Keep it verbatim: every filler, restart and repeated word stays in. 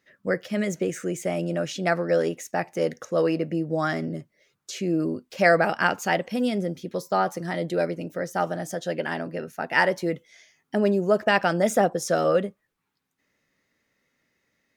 where Kim is basically saying, you know, she never really expected Khloe to be one to care about outside opinions and people's thoughts and kind of do everything for herself and has such like an I don't give a fuck attitude. And when you look back on this episode,